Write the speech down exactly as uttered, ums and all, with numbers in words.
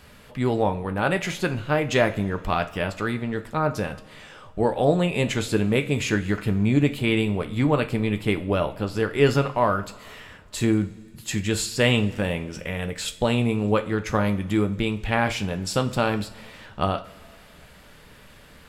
you along. We're not interested in hijacking your podcast or even your content. We're only interested in making sure you're communicating what you want to communicate well, because there is an art to to just saying things and explaining what you're trying to do and being passionate. And sometimes uh,